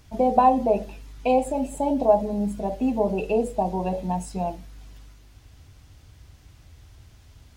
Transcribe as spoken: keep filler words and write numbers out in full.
de Baalbek es el centro administrativo de esta gobernación.